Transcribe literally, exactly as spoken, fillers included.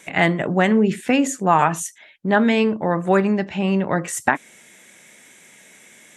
And when we face loss, numbing or avoiding the pain or expect